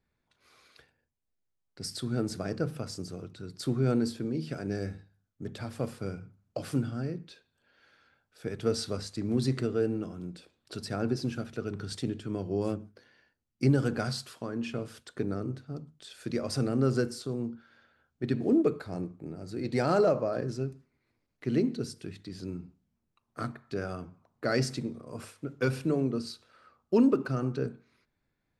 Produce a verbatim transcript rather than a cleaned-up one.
des Zuhörens weiterfassen sollte. Zuhören ist für mich eine Metapher für Offenheit, für etwas, was die Musikerin und Sozialwissenschaftlerin Christine Thümer-Rohr innere Gastfreundschaft genannt hat, für die Auseinandersetzung mit dem Unbekannten. Also idealerweise gelingt es durch diesen Akt der geistigen Öffnung, das Unbekannte